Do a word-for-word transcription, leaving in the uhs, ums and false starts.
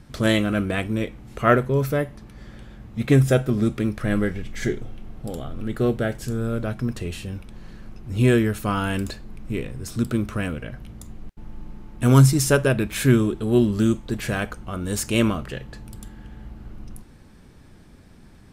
playing on a magnet particle effect, you can set the looping parameter to true. Hold on, let me go back to the documentation. Here you'll find here this looping parameter. And once you set that to true, it will loop the track on this game object.